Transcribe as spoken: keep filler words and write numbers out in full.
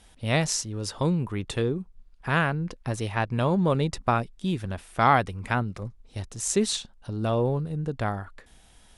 Yes, he was hungry too, and as he had no money to buy even a farthing candle, he had to sit alone in the dark.